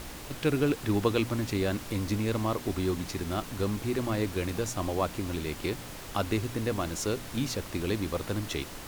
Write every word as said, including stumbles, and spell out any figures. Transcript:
റിയാക്ടറുകൾ രൂപകൽപ്പന ചെയ്യാൻ എഞ്ചിനീയർമാർ ഉപയോഗിച്ചിരുന്ന ഗംഭീരമായ ഗണിത സമവാക്യങ്ങളിലേക്ക് അദ്ദേഹത്തിന്റെ മനസ്സ് ഈ ശക്തികളെ വിവർത്തനം ചെയ്തു.